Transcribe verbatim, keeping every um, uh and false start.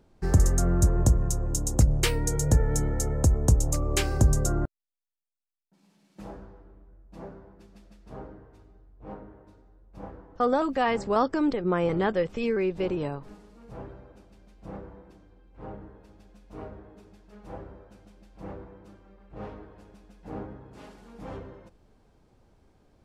Hello guys, welcome to my another theory video.